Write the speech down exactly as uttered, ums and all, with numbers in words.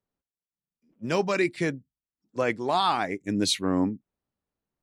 nobody could like lie in this room